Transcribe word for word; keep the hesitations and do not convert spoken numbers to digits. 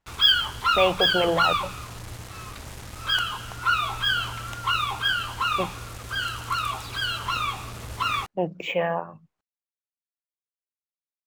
नहीं कुछ मिल रहा है तो। अच्छा।